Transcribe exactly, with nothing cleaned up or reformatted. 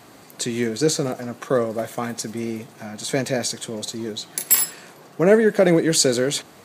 to use. This and a, and a probe I find to be uh, just fantastic tools to use. Whenever you're cutting with your scissors,